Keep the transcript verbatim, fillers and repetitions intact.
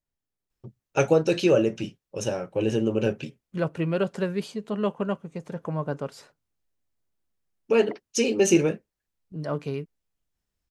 ¿A cuánto equivale pi? O sea, ¿cuál es el número de pi? Los primeros tres dígitos los conozco, que es tres coma catorce. Bueno, sí, me sirve. Ok,